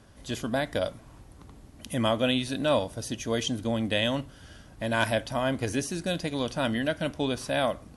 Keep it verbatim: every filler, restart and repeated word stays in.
just for backup. Am I going to use it? No. If a situation is going down and I have time, because this is going to take a little time. You're not going to pull this out